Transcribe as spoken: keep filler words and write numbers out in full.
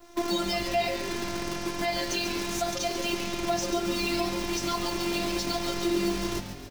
Melody, subjective, what's good to you, it's not good to you, it's not good to you.